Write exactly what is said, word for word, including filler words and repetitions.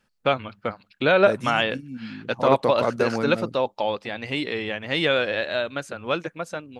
فاهمك فاهمك لا لا فدي مع دي حوار التوقع التوقعات ده مهم اختلاف قوي. التوقعات. يعني هي يعني هي آه، مثلا والدك مثلا